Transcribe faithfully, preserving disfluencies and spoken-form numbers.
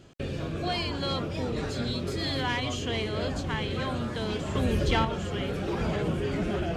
为了普及自来水而采用的塑胶水壶。